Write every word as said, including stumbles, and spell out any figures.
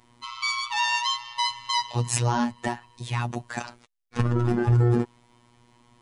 Od zlata jabuka.